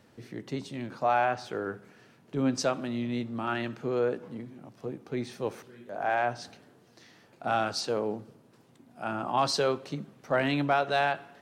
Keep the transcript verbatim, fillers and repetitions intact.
If you're teaching a class or doing something you need my input, you please, please feel free to ask. Uh, so uh, also keep praying about that.